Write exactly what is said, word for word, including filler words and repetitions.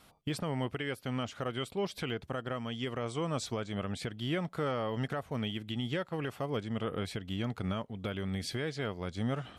И снова мы приветствуем наших радиослушателей. Это программа «Еврозона» с Владимиром Сергиенко. У микрофона Евгений Яковлев, а Владимир Сергиенко на удаленной связи. Владимир,